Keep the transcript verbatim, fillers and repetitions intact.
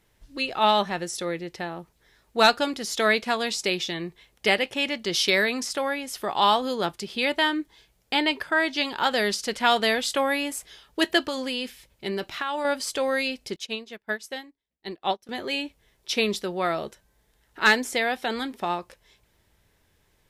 We all have a story to tell. Welcome to Storyteller Station, dedicated to sharing stories for all who love to hear them and encouraging others to tell their stories with the belief in the power of story to change a person and ultimately change the world. I'm Sarah Fenlon Falk,